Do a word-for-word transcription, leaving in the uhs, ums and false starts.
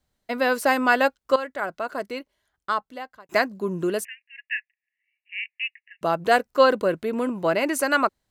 वेवसाय मालक कर टाळपाखातीर आपल्या खात्यांत गुंडूलसाण करतात हें एक जबाबदार कर भरपी म्हूण बरें दिसना म्हाका.